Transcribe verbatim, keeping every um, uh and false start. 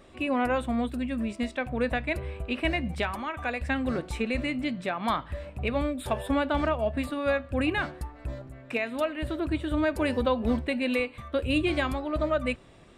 কি ওনারা সমস্ত কিছু বিজনেসটা করে থাকেন। এখানে জামার কালেকশানগুলো, ছেলেদের যে জামা, এবং সবসময় তো আমরা অফিস ওয়্যার পরি না, ক্যাজুয়াল ড্রেসও তো কিছু সময় পরি কোথাও ঘুরতে গেলে। তো এই যে জামাগুলো তোমরা দেখ